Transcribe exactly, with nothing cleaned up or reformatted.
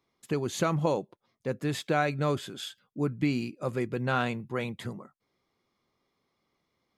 there was some hope that this diagnosis would be of a benign brain tumor.